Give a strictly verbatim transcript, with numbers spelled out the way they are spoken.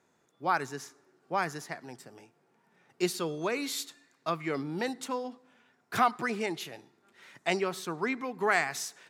Why does this, why is this happening to me? It's a waste of your mental comprehension and your cerebral grasp